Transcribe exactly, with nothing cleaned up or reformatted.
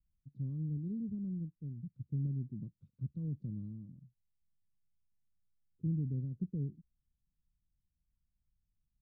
저학년 일, 이, 삼 학년 때는 막 같은 반이고 막 가까웠잖아. 그런데 내가 그때